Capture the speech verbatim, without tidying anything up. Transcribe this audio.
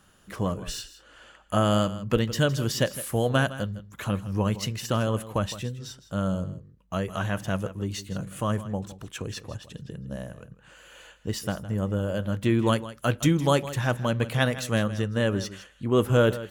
close. Um, but in terms of a set format and kind of writing style of questions, um, I, I have to have at least, you know, five multiple choice questions in there, and this, that, and the other. And I do like I do like to have my mechanics rounds in there, as you will have heard.